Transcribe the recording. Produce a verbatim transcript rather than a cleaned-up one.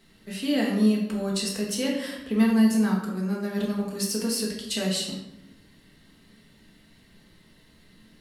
Они по частоте примерно одинаковые, но, наверное, муквоисцидоз все-таки чаще.